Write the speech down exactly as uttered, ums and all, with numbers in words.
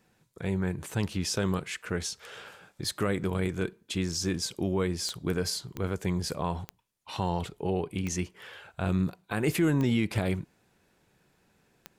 Amen. Thank you so much, Chris. It's great the way that Jesus is always with us, whether things are hard or easy. Um, and if you're in the U K,